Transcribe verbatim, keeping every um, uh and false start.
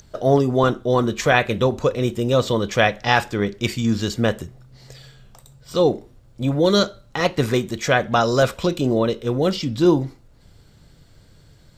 the only one on the track, and don't put anything else on the track after it if you use this method. So you want to activate the track by left clicking on it, and once you do,